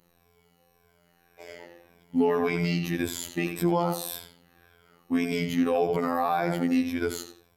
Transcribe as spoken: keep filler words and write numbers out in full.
Lord, we need you to speak to us. We need you to open our eyes. We need you to